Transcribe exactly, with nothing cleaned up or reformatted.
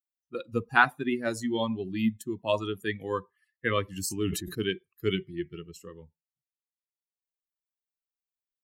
the, the path that he has you on will lead to a positive thing, or kind of like you just alluded to, could it could it be a bit of a struggle?